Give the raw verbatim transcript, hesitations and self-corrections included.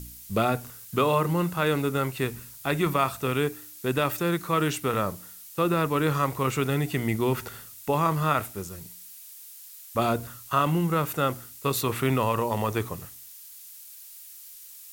بعد به آرمان پیام دادم که اگه وقت داره به دفتر کارش برم تا درباره همکار شدنی که میگفت با هم حرف بزنیم. بعد حموم رفتم تا سفره نهار رو آماده کنم.